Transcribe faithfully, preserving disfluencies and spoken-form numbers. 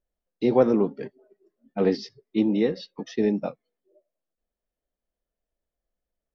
I Guadalupe, a les Índies Occidentals.